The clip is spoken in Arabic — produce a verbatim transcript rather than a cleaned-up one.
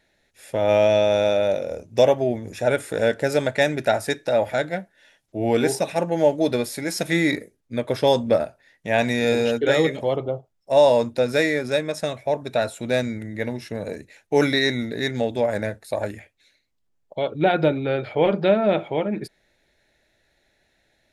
فضربوا مش عارف كذا مكان بتاع ستة او حاجة. ولسه اوف. الحرب موجودة، بس لسه في نقاشات بقى يعني. ده مشكلة أوي زي الحوار ده. اه انت زي زي مثلا الحوار بتاع السودان جنوب الشمال. قول لي ايه ال- ايه الموضوع هناك صحيح؟ آه لا، ده ال- الحوار ده حوار